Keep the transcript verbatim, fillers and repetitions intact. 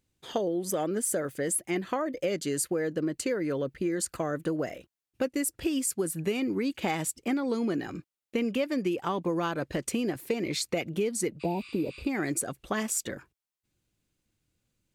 holes on the surface and hard edges where the material appears carved away. But this piece was then recast in aluminum, then given the Albarada patina finish that gives it back the appearance of plaster.